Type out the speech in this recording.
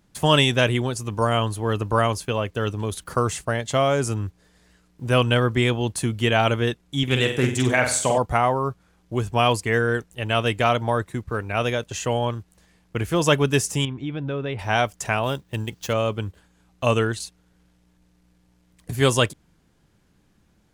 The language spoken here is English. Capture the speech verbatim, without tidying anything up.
It's funny that he went to the Browns, where the Browns feel like they're the most cursed franchise, and they'll never be able to get out of it, even if they do have star power with Myles Garrett, and now they got Amari Cooper, and now they got Deshaun. But it feels like with this team, even though they have talent and Nick Chubb and others, it feels like